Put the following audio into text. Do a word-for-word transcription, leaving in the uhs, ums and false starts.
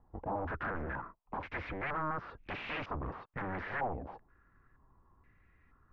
all between them, of perseverance, decisiveness, and resilience.